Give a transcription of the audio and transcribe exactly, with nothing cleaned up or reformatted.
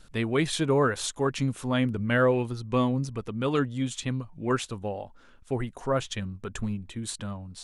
They wasted o'er a scorching flame the marrow of his bones, but the miller used him worst of all, for he crushed him between two stones.